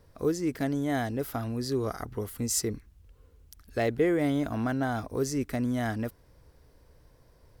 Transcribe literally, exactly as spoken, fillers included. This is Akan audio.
Ozi kanya ne famuzi wɔ aborɔfo nsam. Librarian yi ɔman a ozi kanya ne